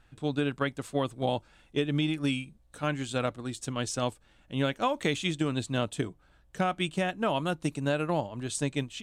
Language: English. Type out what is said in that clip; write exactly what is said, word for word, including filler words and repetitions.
Pool did it break the fourth wall, it immediately conjures that up, at least to myself, and you're like, oh, okay, she's doing this now too. Copycat? No, I'm not thinking that at all. I'm just thinking, she